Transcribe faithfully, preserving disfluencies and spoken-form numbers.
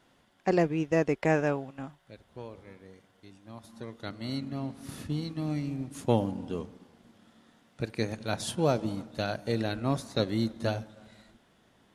a la vida de cada uno. Percorrere il nostro cammino fino in fondo, perché la sua vita e la nostra vita